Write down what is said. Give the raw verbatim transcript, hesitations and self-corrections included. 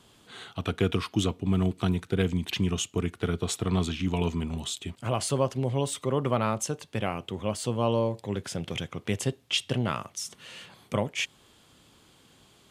a také trošku zapomenout na některé vnitřní rozpory, které ta strana zažívala v minulosti. Hlasovat mohlo skoro dvanáct set Pirátů. Hlasovalo, kolik jsem to řekl, pět set čtrnáct. Proč?